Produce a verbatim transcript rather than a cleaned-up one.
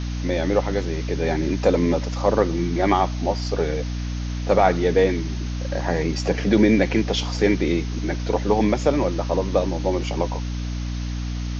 ما يعملوا حاجة زي كده. يعني انت لما تتخرج من جامعة في مصر آه، تبع اليابان، هيستفيدوا منك انت شخصيا بايه؟ انك تروح لهم مثلا، ولا خلاص بقى الموضوع ملوش علاقة؟